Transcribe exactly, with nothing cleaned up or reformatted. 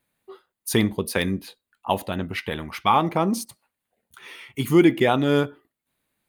zehn Prozent auf deine Bestellung sparen kannst. Ich würde gerne